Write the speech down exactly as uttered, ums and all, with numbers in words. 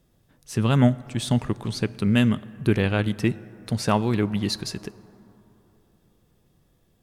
C'est vraiment, tu sens que le concept même de la réalité, ton cerveau il a oublié ce que c'était.